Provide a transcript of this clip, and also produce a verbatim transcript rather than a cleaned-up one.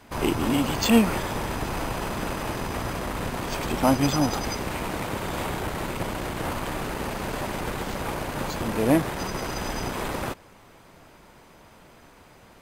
eighty-two. sixty-five years old. Let's do it in.